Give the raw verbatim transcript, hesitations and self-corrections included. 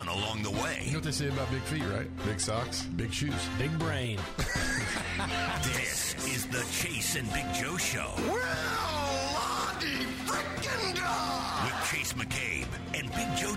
along the way. You know what they say about big feet, right? Big socks, big shoes, big brain. This is the Chase and Big Joe Show. Well, Lottie frickin' da! With Chase McCabe and Big Joe